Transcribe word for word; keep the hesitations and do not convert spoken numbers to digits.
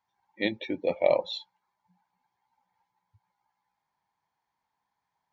into the house.